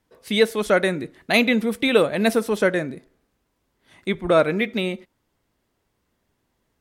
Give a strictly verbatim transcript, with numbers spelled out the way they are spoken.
CSO start అయింది, nineteen ఫిఫ్టీలో NSSO start అయింది. ఇప్పుడు ఆ రెండింటిని